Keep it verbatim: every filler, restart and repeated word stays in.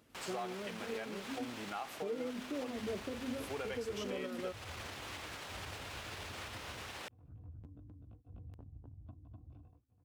sozusagen im Rennen um die Nachfolge und bevor der Wechsel steht.